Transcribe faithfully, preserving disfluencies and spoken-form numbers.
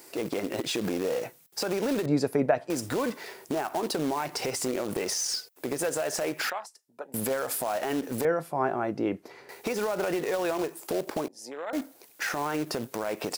again, it should be there. So the limited user feedback is good. Now onto my testing of this, because as I say, trust but verify, and verify I did. Here's a ride that I did early on with four point oh, trying to break it.